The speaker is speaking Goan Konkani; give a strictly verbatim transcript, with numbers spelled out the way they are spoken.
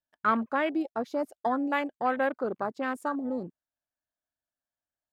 आमकांय बी अशेंच ऑनलायन ऑर्डर करपाचें आसा म्हणून